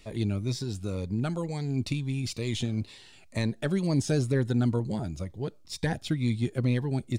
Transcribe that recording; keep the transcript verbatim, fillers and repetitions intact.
You know, this is the number one T V station, and everyone says they're the number ones. Like, what stats are you? I mean, everyone. It's